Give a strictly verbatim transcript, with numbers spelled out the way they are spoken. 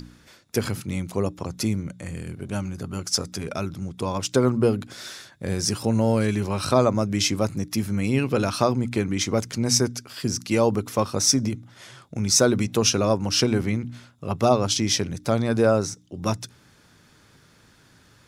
תכף נהיים כל הפרטים, וגם נדבר קצת על דמותו. הרב שטרנברג, זיכרונו לברכה, למד בישיבת נתיב מאיר, ולאחר מכן בישיבת כנסת חזקיהו בכפר חסידים. הוא ניסה לביתו של הרב משה לוין, רבה הראשי של נתניה דאז, ובת